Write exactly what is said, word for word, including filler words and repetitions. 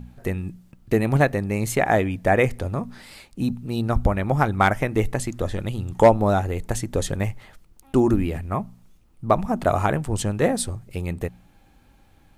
ten, tenemos la tendencia a evitar esto, ¿no? Y, y nos ponemos al margen de estas situaciones incómodas, de estas situaciones turbias, ¿no? Vamos a trabajar en función de eso, en entender